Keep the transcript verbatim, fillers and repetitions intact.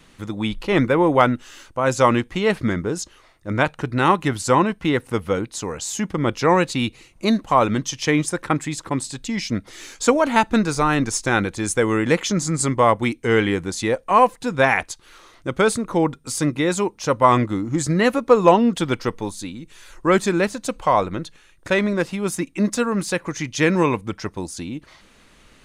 Over the weekend, they were won by ZANU-P F members, and that could now give ZANU-P F the votes or a supermajority in Parliament to change the country's constitution. So what happened, as I understand it, is there were elections in Zimbabwe earlier this year. After that, a person called Sengezo Chabangu, who's never belonged to the Triple C, wrote a letter to Parliament claiming that he was the interim Secretary-General of the Triple C,